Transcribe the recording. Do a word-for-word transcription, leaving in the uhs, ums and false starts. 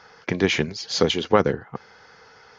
conditions, such as weather.